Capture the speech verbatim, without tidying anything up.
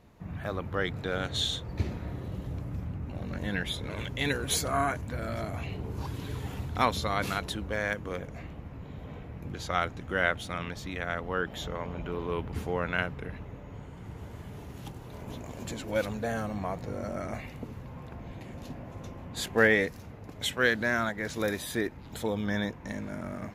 Hella brake dust on the inner on the inner side. Uh, outside not too bad, but decided to grab some and see how it works. So I'm gonna do a little before and after. So just wet them down. I'm about to uh, spray it, spray it down. I guess let it sit for a minute and. Uh,